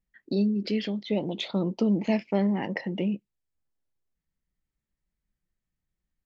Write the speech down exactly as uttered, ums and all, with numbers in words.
以你这种卷的程度，你在芬兰肯定